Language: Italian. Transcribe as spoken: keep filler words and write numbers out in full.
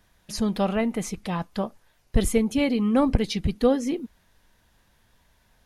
Verso un torrente essiccato, per sentieri non precipitosi